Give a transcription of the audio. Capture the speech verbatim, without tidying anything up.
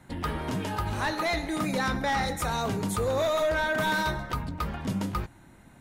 hallelujah mẹ́ta ò tó rárá.